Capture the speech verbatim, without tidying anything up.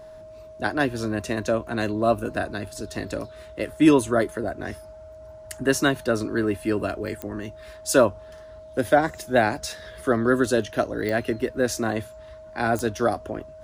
That knife is an Tanto, and I love that that knife is a Tanto. It feels right for that knife. This knife doesn't really feel that way for me. So the fact that from River's Edge Cutlery, I could get this knife as a drop point,